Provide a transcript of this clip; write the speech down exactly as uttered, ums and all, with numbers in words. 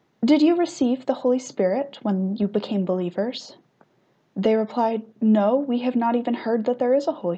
"Did you receive the Holy Spirit when you became believers?" They replied, "No, we have not even heard that there is a Holy